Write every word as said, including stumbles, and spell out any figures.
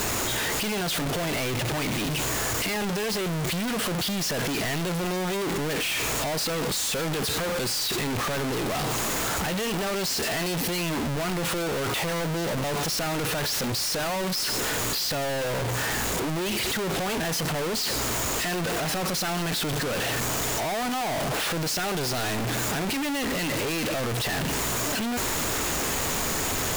getting us from point A to point B. And there's a beautiful piece at the end of the movie which also served its purpose incredibly well. I didn't notice anything wonderful or terrible about the sound effects themselves, so weak to a point, I suppose, and I thought the sound mix was good. All in all, for the sound design, I'm giving it an eight out of ten.